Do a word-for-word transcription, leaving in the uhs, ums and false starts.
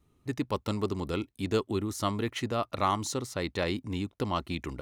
രണ്ടായിരത്തി പത്തൊമ്പത് മുതൽ ഇത് ഒരു സംരക്ഷിത റാംസർ സൈറ്റായി നിയുക്തമാക്കിയിട്ടുണ്ട്.